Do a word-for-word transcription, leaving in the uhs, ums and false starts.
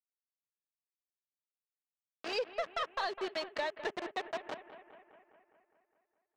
Sí, me encanta.